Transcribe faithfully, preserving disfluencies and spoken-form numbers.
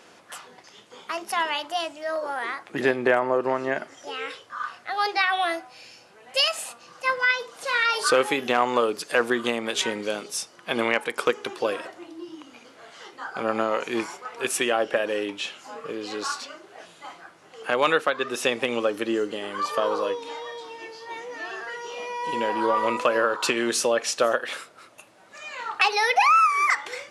I'm sorry, I did lower up. You didn't download one yet? Yeah. I'm going to download this, the right side. Sophie downloads every game that she invents, and then we have to click to play it. I don't know. It's, it's the iPad age. It is just... I wonder if I did the same thing with like video games. If I was like, you know, do you want one player or two? Select start.